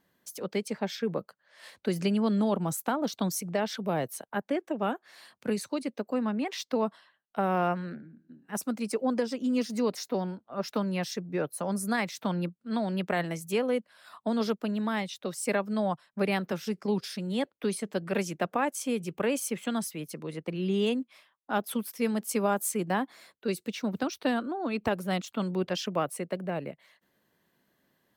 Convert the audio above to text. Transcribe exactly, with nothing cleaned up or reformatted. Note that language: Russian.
от этих ошибок. То есть для него норма стала, что он всегда ошибается. От этого происходит такой момент, что А смотрите, он даже и не ждет, что он, что он не ошибется. Он знает, что он, не, ну, он неправильно сделает. Он уже понимает, что все равно вариантов жить лучше нет. То есть это грозит апатия, депрессия, все на свете будет. Лень, отсутствие мотивации, да. То есть почему? Потому что, ну, и так знает, что он будет ошибаться и так далее.